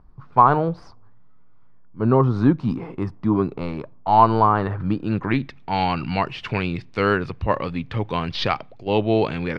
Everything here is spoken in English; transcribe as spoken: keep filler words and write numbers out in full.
finals. Minoru Suzuki is doing a online meet and greet on March twenty-third as a part of the Tokon Shop Global, and we had